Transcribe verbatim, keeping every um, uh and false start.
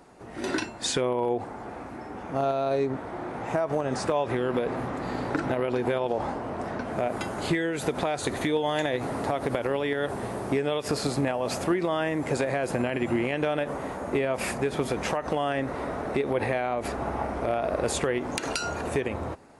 So I have one installed here, but not readily available. Uh, here's the plastic fuel line I talked about earlier. You'll notice this is an L S three line because it has the ninety degree end on it. If this was a truck line, it would have uh, a straight fitting.